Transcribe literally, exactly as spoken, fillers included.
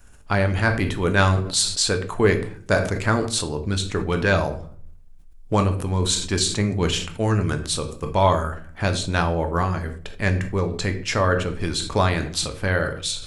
"I am happy to announce," said Quig, "that the counsel of Mister Waddell, one of the most distinguished ornaments of the bar, has now arrived and will take charge of his client's affairs."